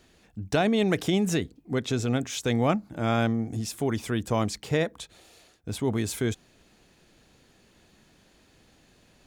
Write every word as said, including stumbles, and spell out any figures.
Damian McKenzie, which is an interesting one. Um, he's forty-three times capped. This will be his first